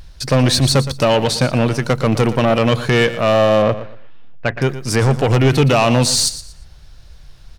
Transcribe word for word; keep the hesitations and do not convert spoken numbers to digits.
Tam, když jsem se ptal vlastně analytika Kanteru, pana Ranochy, a tak z jeho pohledu je to dáno s